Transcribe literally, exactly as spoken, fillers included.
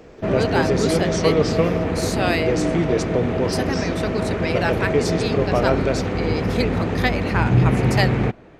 Noget, der er modsat det. Så, øh, så kan man jo så gå tilbage. Der er faktisk en, der sådan, øh, helt konkret har, har fortalt